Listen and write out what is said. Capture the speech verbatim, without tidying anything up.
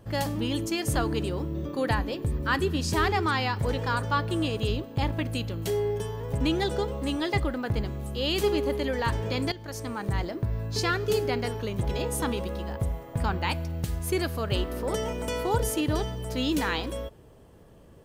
Wheelchair സൗകര്യവും കൂടാതെ അതിവിശാലമായ ഒരു കാർ പാർക്കിംഗ് ഏരിയയും ഏർപ്പെടുത്തിയിട്ടുണ്ട്. നിങ്ങൾക്കും നിങ്ങളുടെ കുടുംബത്തിനും ഏത് വിധത്തിലുള്ള ഡെന്റൽ പ്രശ്നം വന്നാലും ശാന്തി ഡെന്റൽ ക്ലിനിക്കിനെ സമീപിക്കുക. Contact zero four eight four four zero three nine